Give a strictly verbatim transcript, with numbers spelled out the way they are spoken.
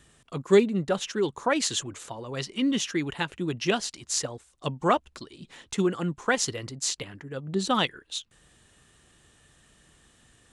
A great industrial crisis would follow, as industry would have to adjust itself abruptly to an unprecedented standard of desires.